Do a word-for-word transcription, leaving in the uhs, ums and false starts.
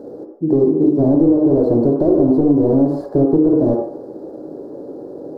de, de ya de la relación total, vamos a enviar creo que perfecto.